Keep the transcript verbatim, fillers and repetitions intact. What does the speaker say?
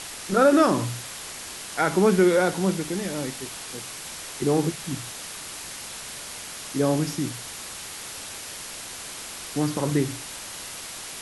Non, non, non. Ah, comment je le, ah, comment je le connais? Ah, ok. Il est en Russie. Il est en Russie. Commence par B.